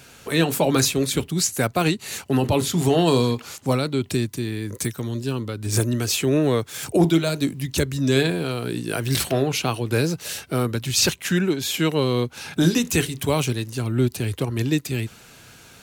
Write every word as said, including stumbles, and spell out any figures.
Et en formation surtout, c'était à Paris. On en parle souvent, euh, voilà, de tes, tes, tes comment dire, bah, des animations euh, au-delà de, du cabinet euh, à Villefranche, à Rodez. Euh, bah, tu circules sur euh, les territoires, j'allais dire le territoire, mais les territoires.